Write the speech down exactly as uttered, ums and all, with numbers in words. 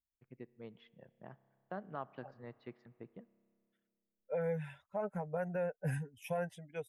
Hareket etmeyi düşünüyorum ya. Sen ne yapacaksın, edeceksin peki? Ee, Kanka ben de şu an için biliyorsun